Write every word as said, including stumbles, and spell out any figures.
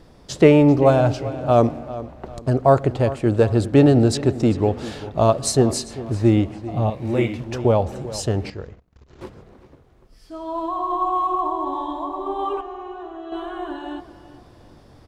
stained glass um, and architecture that has been in this cathedral uh, since the uh, late twelfth century.